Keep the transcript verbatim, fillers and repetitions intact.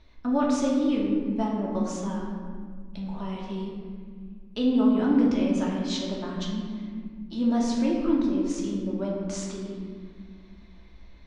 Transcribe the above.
"And what say you, venerable sir?" inquired he. "In your younger days, I should imagine, you must frequently have seen the winged steed."